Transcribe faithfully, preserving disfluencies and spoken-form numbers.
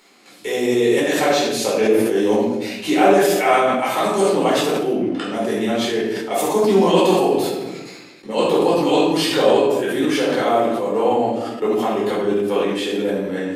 אין אחד שמסרב היום, כי א', החנוכות נורא השתפרו, מבחינת העניין שההפקות נהיו מאוד טובות, מאוד טובות, מאוד מושקעות, הבינו שהקהל כבר לא מוכן לקבל דברים שאין להם